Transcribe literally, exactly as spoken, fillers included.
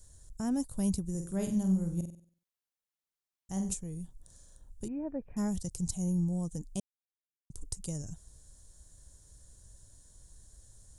I am acquainted with a great number of young and true, but you have a character containing more than any put together.